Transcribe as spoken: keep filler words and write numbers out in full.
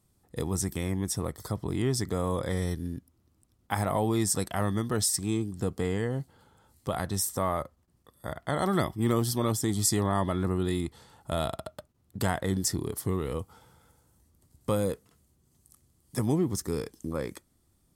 it was a game until like a couple of years ago. And I had always, like, I remember seeing the bear, but I just thought, I, I don't know, you know, it's just one of those things you see around, but I never really uh, got into it for real. But the movie was good. Like,